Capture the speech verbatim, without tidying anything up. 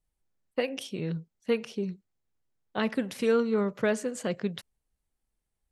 Thank you. Thank you. I could feel your presence. I could